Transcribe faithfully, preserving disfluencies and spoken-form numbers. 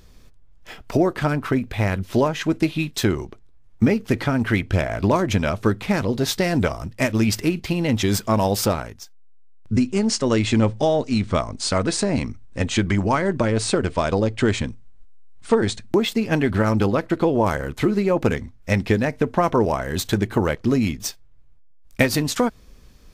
Pour concrete pad flush with the heat tube. Make the concrete pad large enough for cattle to stand on, at least eighteen inches on all sides. The installation of all E-founts are the same and should be wired by a certified electrician. First, push the underground electrical wire through the opening and connect the proper wires to the correct leads. As instructed,